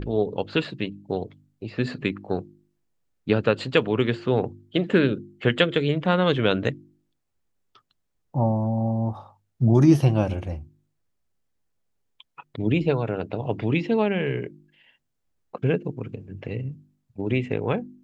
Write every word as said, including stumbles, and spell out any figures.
뭐, 없을 수도 있고, 있을 수도 있고. 야, 나 진짜 모르겠어. 힌트, 결정적인 힌트 하나만 주면 안 돼? 어, 무리 생활을 해. 무리 생활을 한다고? 아, 무리 생활을, 그래도 모르겠는데. 무리 생활?